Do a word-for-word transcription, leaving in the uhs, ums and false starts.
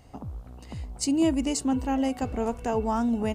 चीनी विदेश मंत्रालय का प्रवक्ता वांग वेन